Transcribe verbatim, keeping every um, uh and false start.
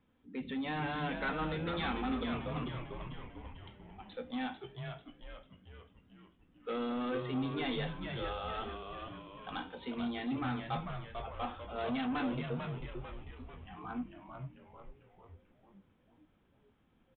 Picunya Canon ini nyaman teman-teman. Maksudnya ke sininya ya, ke kena ke sininya ini mantap, apa uh, nyaman gitu, nyaman.